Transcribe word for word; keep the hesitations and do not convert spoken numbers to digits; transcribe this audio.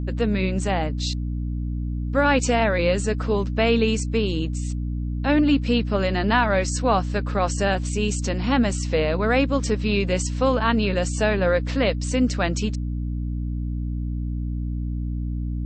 at the Moon's edge. Bright areas are called Baily's beads. Only people in a narrow swath across Earth's eastern hemisphere were able to view this full annular solar eclipse in twenty